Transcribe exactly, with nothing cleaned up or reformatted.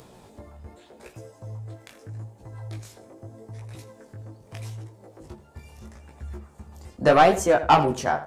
Давайте обучать.